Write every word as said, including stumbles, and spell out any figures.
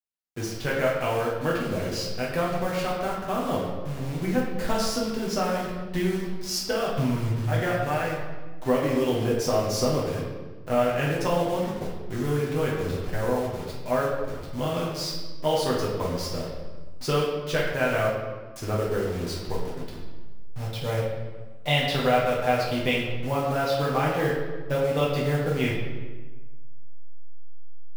is to check out our merchandise at god bar shop dot com. Mm-hmm. We have custom designed dude stuff. Mm-hmm. I got my grubby little mitts on some of it, uh, and it's all wonderful. We really enjoy it. There's apparel, there's art, there's mugs, all sorts of fun stuff. So check that out. It's another great way to support what we do. That's right. And to wrap up housekeeping, one last reminder that we'd love to hear from you.